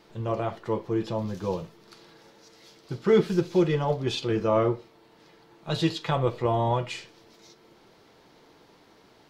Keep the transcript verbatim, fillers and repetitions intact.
and not after I put it on the gun. The proof of the pudding, obviously though, as it's camouflage,